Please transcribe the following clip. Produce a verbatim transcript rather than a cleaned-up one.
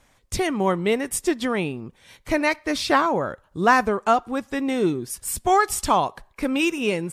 ten more minutes to dream. Connect the shower. Lather up with the news, sports talk, comedians,